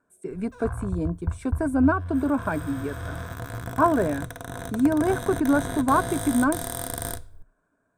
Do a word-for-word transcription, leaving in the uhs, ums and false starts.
від пацієнтів, що це занадто дорога дієта. Але її легко підлаштувати під наш